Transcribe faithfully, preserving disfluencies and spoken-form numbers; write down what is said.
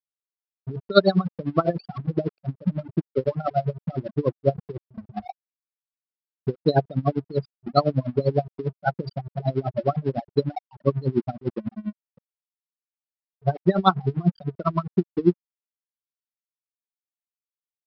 વિક્ટોરિયામાં સોમવારે સામુદાયિક સંક્રમણથી કોરોના વાયરસના વધુ અગિયાર કેસ નોંધાયા. જોકે આ તમામ કેસ અગાઉ નોંધાયેલા કેસ સાથે સંકળાયેલા હોવાનું રાજ્યના આરોગ્ય વિભાગે જણાવ્યું છે. રાજ્યમાં હાલમાં સંક્રમણથી કોઈ